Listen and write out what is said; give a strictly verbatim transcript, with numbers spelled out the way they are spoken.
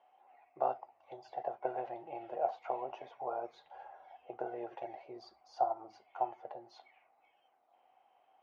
But instead of believing in the astrologer's words, he believed in his son's confidence.